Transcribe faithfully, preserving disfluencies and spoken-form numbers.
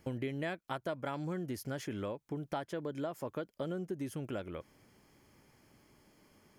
कौंडिण्याक आतां ब्राह्मण दिसनाशिल्लो पूण ताच्या बदला फकत अनंत दिसूंक लागलो.